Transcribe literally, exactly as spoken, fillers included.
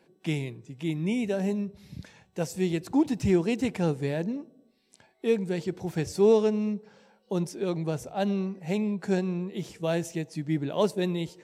gehen. Sie gehen nie dahin, dass wir jetzt gute Theoretiker werden, irgendwelche Professoren uns irgendwas anhängen können. Ich weiß jetzt die Bibel auswendig